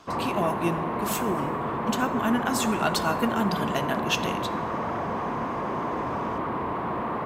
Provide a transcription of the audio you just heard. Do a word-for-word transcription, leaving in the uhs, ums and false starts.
Georgien geflohen und haben einen Asylantrag in anderen Ländern gestellt.